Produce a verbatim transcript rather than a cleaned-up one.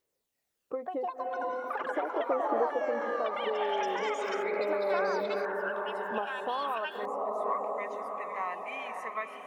Porque certa coisa que você tem que fazer é, massagem, esse pessoal que vai te hospedar ali, você vai